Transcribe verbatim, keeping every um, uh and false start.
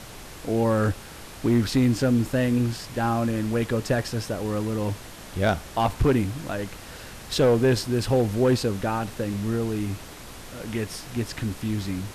or we've seen some things down in Waco, Texas that were a little yeah off-putting. Like, so this this whole voice of God thing really uh, gets gets confusing.